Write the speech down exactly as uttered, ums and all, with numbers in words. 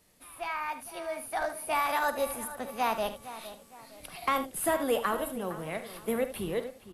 Sad. She was so sad. Oh, this is pathetic. And suddenly, out of nowhere, there appeared